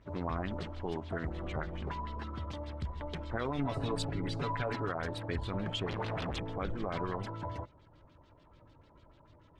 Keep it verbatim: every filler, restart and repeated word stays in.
the line or pull during contraction. Parallel muscles can be subcategorized based on their shape into quadrilateral,